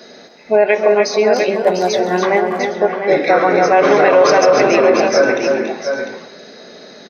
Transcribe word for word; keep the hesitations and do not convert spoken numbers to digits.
Fue reconocido internacionalmente por protagonizar numerosas películas.